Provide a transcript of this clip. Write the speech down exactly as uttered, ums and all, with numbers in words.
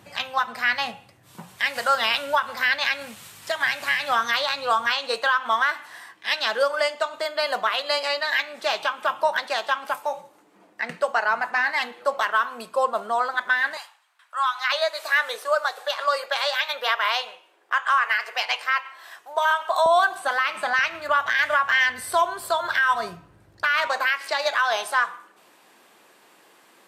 Anh ngoạm khá này. Anh phải đôi ngày anh ngoạm khá này anh. Chắc mà anh tha nhỏ ngay anh nhỏ ngay anh vậy tròn mong á. Anh nhà rương lên trong tên đây là bảy lên ấy nó anh trẻ trong chọc cốc anh trẻ trong chọc cốc. Anh tụp bà rõm mặt bán này anh tụp bà rõm mì côn bầm nô lên mặt bán này. Rồi ngay thì tham thì xuôi mà vẽ lôi vẽ anh anh vẽ vậy anh. Ất ỏ nà cho vẽ đây khát. Bong ôn xả lánh xả lánh rộp án rộp án xôm xôm ỏi. Tai bờ thác chơi rất ỏi hay sao?